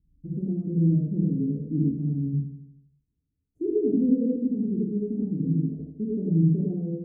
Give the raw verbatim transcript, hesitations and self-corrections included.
还是当这边的特别的地方。其实我们这个地方是接受比例的，如果你说